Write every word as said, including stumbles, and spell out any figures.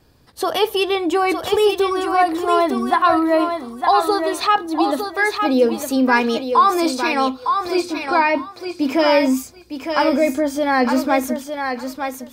So if you did enjoy, so please do leave a like, comment, that would right. Also, this happens to be also, the first video seen by me on this channel. Please subscribe, because I'm a great person. I just might subscribe.